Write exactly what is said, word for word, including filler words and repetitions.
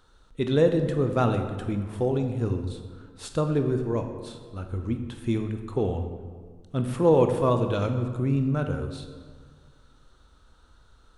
It led into a valley between falling hills, stubbly with rocks like a reaped field of corn, and floored farther down with green meadows.